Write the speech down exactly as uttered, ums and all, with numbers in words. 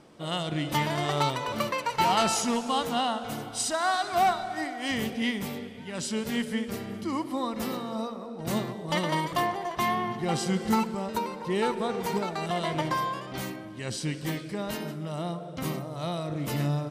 Αριά, γεια σου μάνα Σαλονίκη, γεια σου νύφη του Βορρά, γεια σου Τούμπα και Βαρδάρι, γεια σου και Καλαμάρια.